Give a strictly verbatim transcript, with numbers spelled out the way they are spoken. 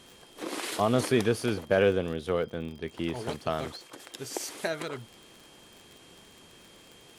Honestly, this is better than Resort than the Keys oh, sometimes. The, the seven of...